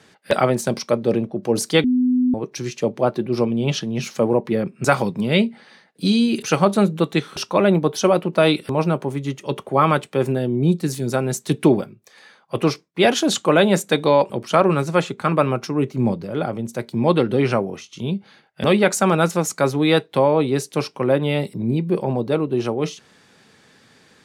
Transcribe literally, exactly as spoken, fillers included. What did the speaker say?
a więc na przykład do rynku polskiego. Oczywiście opłaty dużo mniejsze niż w Europie Zachodniej. I przechodząc do tych szkoleń, bo trzeba tutaj, można powiedzieć, odkłamać pewne mity związane z tytułem. Otóż pierwsze szkolenie z tego obszaru nazywa się Kanban Maturity Model, a więc taki model dojrzałości. No i jak sama nazwa wskazuje, to jest to szkolenie niby o modelu dojrzałości.